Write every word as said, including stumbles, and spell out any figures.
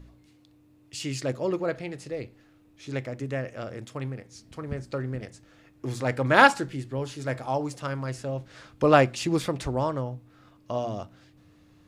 she's like, oh, look what I painted today. She's like, I did that uh, in twenty minutes, twenty minutes, thirty minutes. It was like a masterpiece, bro. She's like, I always time myself. But like, she was from Toronto. Uh,